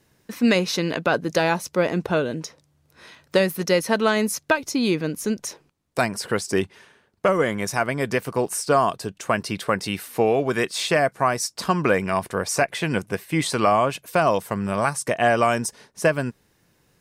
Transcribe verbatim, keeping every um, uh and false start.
Information about the diaspora in Poland. Those are the day's headlines. Back to you, Vincent. Thanks, Christy. Boeing is having a difficult start to twenty twenty-four, with its share price tumbling after a section of the fuselage fell from Alaska Airlines seven